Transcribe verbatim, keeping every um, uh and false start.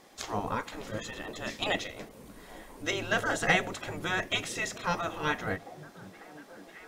from are converted into energy. The liver is able to convert excess carbohydrate